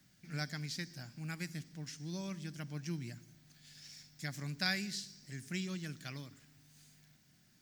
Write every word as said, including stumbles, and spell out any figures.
la camiseta, una vez por sudor y otra por lluvia, que afrontáis el frío y el calor.